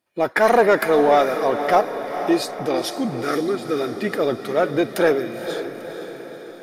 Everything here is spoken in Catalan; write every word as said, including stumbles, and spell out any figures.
La càrrega creuada al cap és de l'escut d'armes de l'antic electorat de Trèveris.